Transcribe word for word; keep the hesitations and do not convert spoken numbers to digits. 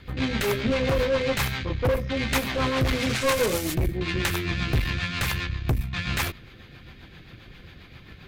Even here, a person to find for you.